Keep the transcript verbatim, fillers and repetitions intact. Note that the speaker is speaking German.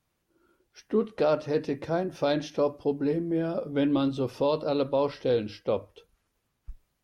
Stuttgart hätte kein Feinstaubproblem mehr, wenn man sofort alle Baustellen stoppt.